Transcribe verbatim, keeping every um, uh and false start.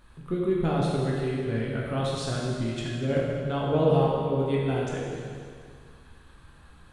We quickly passed over Cape Bay, across a sandy beach, and there, not well up over the Atlantic.